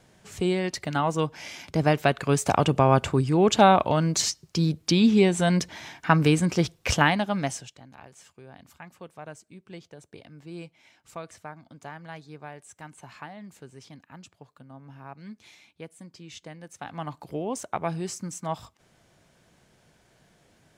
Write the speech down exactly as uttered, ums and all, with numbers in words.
fehlt. Genauso der weltweit größte Autobauer Toyota. Und die, die hier sind, haben wesentlich kleinere Messestände als früher. In Frankfurt war das üblich, dass B M W, Volkswagen und Daimler jeweils ganze Hallen für sich in Anspruch genommen haben. Jetzt sind die Stände zwar immer noch groß, aber höchstens noch